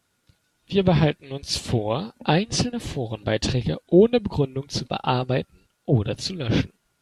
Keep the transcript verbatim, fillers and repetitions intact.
Wir behalten uns vor, einzelne Forenbeiträge ohne Begründung zu bearbeiten oder zu löschen.